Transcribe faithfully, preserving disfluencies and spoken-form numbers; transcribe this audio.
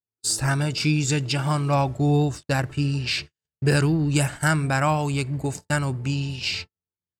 همه چیز جهان را گفت در پیش، به روی هم برای گفتن و بیش.